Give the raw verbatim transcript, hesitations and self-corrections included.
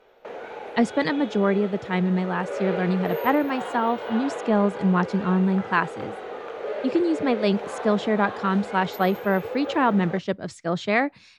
I spent a majority of the time in my last year learning how to better myself, new skills, and watching online classes. You can use my link skillshare dot com slash life for a free trial membership of Skillshare